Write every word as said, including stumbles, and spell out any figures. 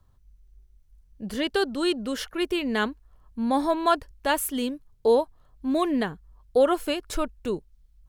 ধৃত দুই দুষ্কৃতীর নাম মহম্মদ তসলিম ও মুন্না ওরফে ছোট্টু